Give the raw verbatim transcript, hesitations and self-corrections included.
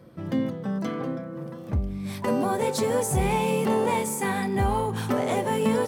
The more that you say, the less I know. Whatever you